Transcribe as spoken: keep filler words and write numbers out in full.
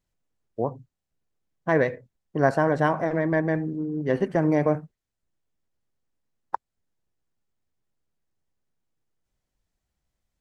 Ủa, hay vậy. Là sao là sao em em em em giải thích cho anh nghe coi.